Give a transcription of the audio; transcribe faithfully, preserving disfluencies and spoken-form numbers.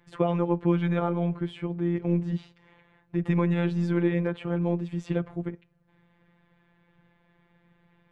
L'histoire ne repose généralement que sur des on-dit, des témoignages isolés et naturellement difficiles à prouver.